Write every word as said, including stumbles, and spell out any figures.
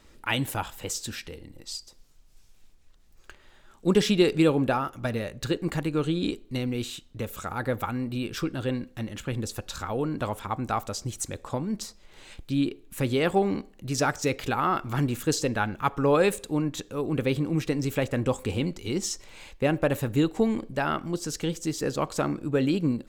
einfach festzustellen ist. Unterschiede wiederum da bei der dritten Kategorie, nämlich der Frage, wann die Schuldnerin ein entsprechendes Vertrauen darauf haben darf, dass nichts mehr kommt. Die Verjährung, die sagt sehr klar, wann die Frist denn dann abläuft und äh, unter welchen Umständen sie vielleicht dann doch gehemmt ist. Während bei der Verwirkung, da muss das Gericht sich sehr sorgsam überlegen,